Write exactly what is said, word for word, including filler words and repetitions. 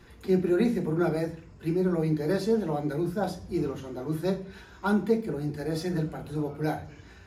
que priorice por una vez primero los intereses de los andaluzas y de los andaluces antes que los intereses del Partido Popular.